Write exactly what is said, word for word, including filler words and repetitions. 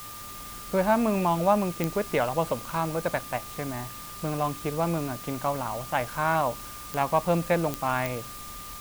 คือถ้ามึงมองว่ามึงกินก๋วยเตี๋ยวแล้วผสมข้าวก็จะแปลกๆใช่ไหมมึงลองคิดว่ามึงอ่ะกินเกาเหลาใส่ข้าวแล้วก็เพิ่มเส้นลงไป